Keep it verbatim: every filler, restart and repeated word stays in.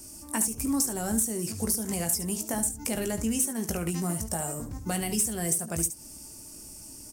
Asistimos al avance de discursos negacionistas que relativizan el terrorismo de Estado, banalizan la desaparición